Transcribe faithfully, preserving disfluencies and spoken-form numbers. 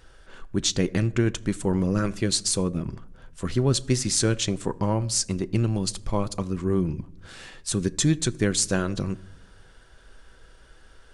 which they entered before Melanthius saw them, for he was busy searching for arms in the innermost part of the room. So the two took their stand on